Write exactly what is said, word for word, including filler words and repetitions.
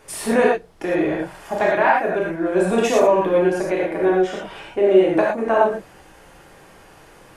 сүрөт фотография бир өзгөчө орунду ойносо керек. Анан ушу эми документалдык